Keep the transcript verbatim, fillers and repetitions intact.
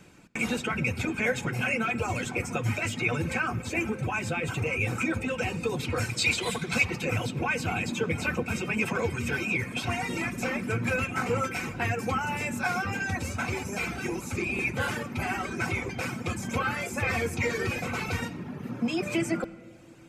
Just starting at two pairs for ninety-nine dollars. It's the best deal in town. Save with Wise Eyes today in Clearfield and Phillipsburg. See store for complete details. Wise Eyes, serving Central Pennsylvania for over thirty years. When you take a good look at Wise Eyes, you'll see the value looks twice as good. Need physical